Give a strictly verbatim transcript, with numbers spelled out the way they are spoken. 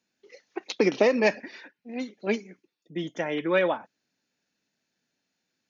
ตื่นเต้นเลยเฮ้ยเฮ้ยดีใจด้วยว่ะ